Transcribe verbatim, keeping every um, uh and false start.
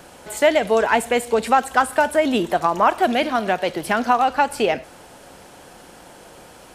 Որ այսպես կոչված կասկածելի տղամարդը մեր հանրապետության քաղաքացի է։